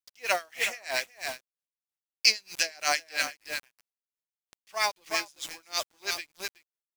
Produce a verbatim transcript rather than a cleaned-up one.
get our head in that identity. The problem is, is we're not living living